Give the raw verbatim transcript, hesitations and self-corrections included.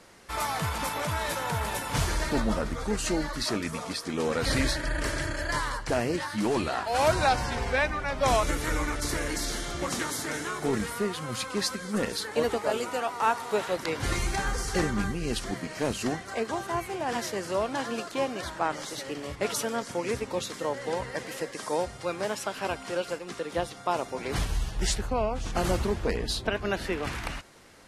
Το μοναδικό σοου της ελληνικής τηλεόρασης τα έχει όλα. Όλα συμβαίνουν εδώ. Κορυφαίες μουσικές στιγμές. Είναι το καλύτερο act που έχω δει. Ερμηνείες που διχάζουν. Εγώ θα ήθελα να σε δω να γλυκαίνεις πάνω στη σκηνή. Έχεις έναν πολύ δικό σου τρόπο, επιθετικό, που εμένα σαν χαρακτήρας δηλαδή μου ταιριάζει πάρα πολύ. Δυστυχώς. Ανατροπές. Πρέπει να φύγω.